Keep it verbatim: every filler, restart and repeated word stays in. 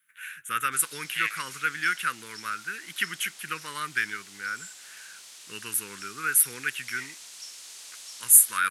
Zaten mesela on kilo kaldırabiliyorken normalde iki buçuk kilo falan deniyordum yani. O da zorluyordu ve sonraki gün asla